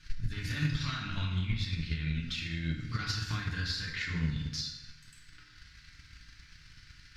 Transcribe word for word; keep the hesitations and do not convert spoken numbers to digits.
They then plan on using him to gratify their sexual needs.